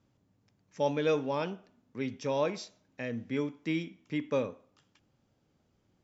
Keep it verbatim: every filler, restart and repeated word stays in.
Formula One Rejoice and Beauty People